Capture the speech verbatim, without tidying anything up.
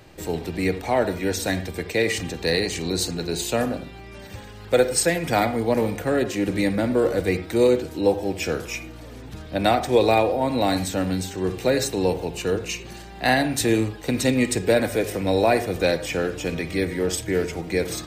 to be a part of your sanctification today as you listen to this sermon. But at the same time, we want to encourage you to be a member of a good local church and not to allow online sermons to replace the local church, and to continue to benefit from the life of that church and to give your spiritual gifts